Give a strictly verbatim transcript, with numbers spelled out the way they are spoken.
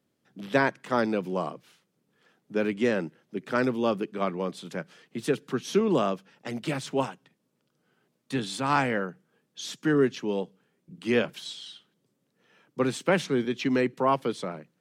That kind of love. That again, the kind of love that God wants us to have. He says, pursue love, and guess what? Desire spiritual gifts. But especially that you may prophesy.